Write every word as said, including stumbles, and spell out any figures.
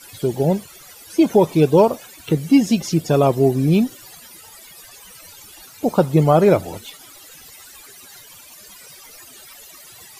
سكوند. سي فوا كيدور كديزيكسيتا لا بوبين و كديماري لا فواتير.